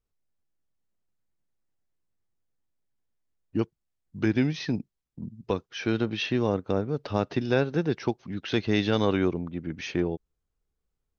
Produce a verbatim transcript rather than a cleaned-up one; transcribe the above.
Yok, benim için bak şöyle bir şey var galiba. Tatillerde de çok yüksek heyecan arıyorum gibi bir şey oldu.